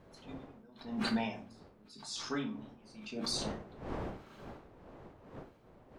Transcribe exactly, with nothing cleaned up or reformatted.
It's due to built-in commands. It's extremely easy to extend.